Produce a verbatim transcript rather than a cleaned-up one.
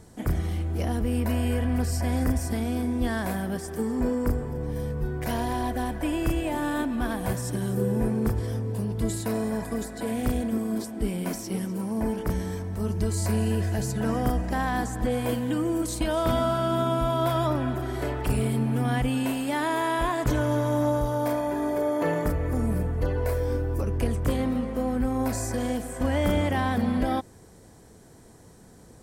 Y a vivir nos enseñabas tú, cada día más aún, con tus ojos llenos de ese amor, por dos hijas locas de ilusión, que no haría yo, porque el tiempo no se fuera, no.